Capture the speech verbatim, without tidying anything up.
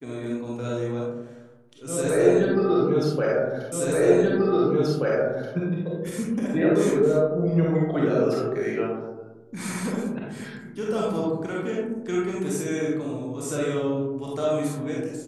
que me había encontrado igual. O No sea, sé, yo con los míos fuera. o No sea, sé, yo con los míos fuera. Siento que era un niño muy cuidadoso, que digamos. yo tampoco, creo que, creo que empecé como, o sea, yo botaba mis juguetes